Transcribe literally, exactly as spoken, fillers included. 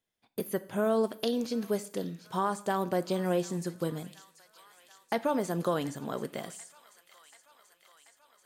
It's a pearl of ancient wisdom passed down by generations of women. I promise I'm going somewhere with this.